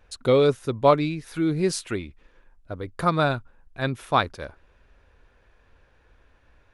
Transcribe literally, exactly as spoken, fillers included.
goeth the body through history, a becomer and fighter.